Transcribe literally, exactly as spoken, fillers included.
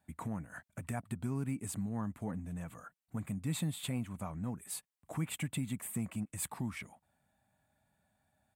Corner, adaptability is more important than ever. When conditions change without notice, quick strategic thinking is crucial.